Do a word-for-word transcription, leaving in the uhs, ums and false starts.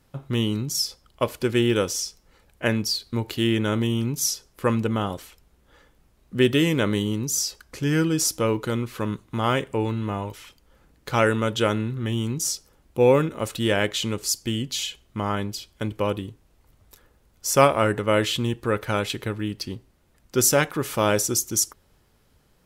means of the Vedas, and Mukhena means from the mouth. Vedena means clearly spoken from my own mouth. Karmajan means born of the action of speech, mind, and body. Sa Ardavarshini Prakashika Riti. The sacrifices described